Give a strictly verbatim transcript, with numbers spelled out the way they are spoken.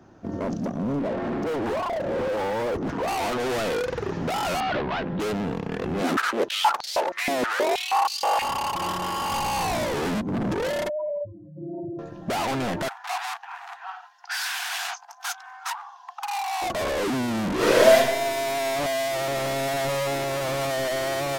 Bangun ya.